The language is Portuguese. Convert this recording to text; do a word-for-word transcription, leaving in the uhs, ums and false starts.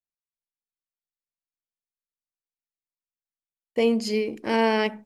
Entendi. Ah,